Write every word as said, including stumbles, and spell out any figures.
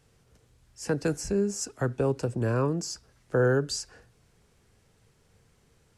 Sentences are built of nouns, verbs,